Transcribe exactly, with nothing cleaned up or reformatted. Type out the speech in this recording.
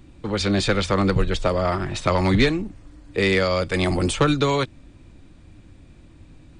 Pues en ese restaurante pues yo estaba, estaba muy bien, eh, yo tenía un buen sueldo.